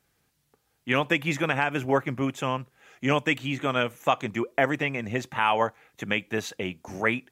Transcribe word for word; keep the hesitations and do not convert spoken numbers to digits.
You don't think he's going to have his working boots on? You don't think he's going to fucking do everything in his power to make this a great